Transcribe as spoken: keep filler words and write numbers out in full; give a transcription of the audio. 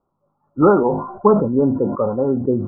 Luego fue teniente coronel de